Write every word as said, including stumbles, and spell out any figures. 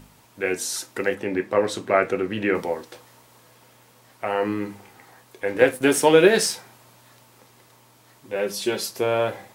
that's connecting the power supply to the video board. Um, and that's, that's all it is. That's just uh,